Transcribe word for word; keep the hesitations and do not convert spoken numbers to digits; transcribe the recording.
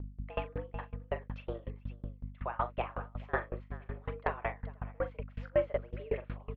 family of thirteen, twelve gallant sons, and one daughter was exquisitely beautiful.